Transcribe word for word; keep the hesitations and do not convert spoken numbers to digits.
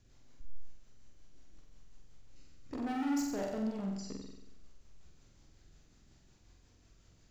Первомайская, одиннадцать.